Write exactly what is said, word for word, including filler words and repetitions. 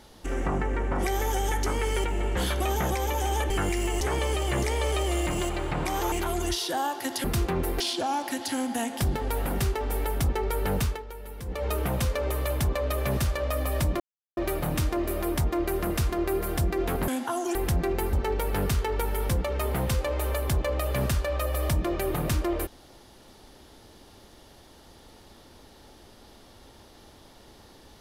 I could turn, I could turn back. I would.